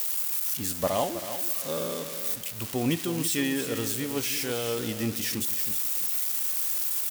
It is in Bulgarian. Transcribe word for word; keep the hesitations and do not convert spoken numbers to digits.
избрал, допълнително си развиваш идентичност.